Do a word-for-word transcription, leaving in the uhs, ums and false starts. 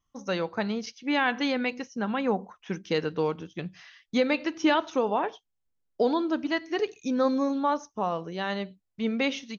da yok. Hani hiçbir yerde yemekli sinema yok Türkiye'de doğru düzgün. Yemekli tiyatro var. Onun da biletleri inanılmaz pahalı. Yani bin beş yüz